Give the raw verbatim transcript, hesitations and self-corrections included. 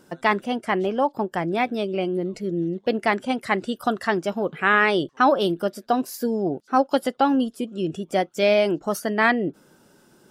การแข่งขันในโลกของการญาติแยงแรงเงินทุนเป็นการแข่งขันที่ค่อนข้างจะโหดร้ายเฮาเองก็จะต้องสู้เฮาก็จะต้องมีจุดยืนที่ชัดแจ้งเพราะฉะนั้น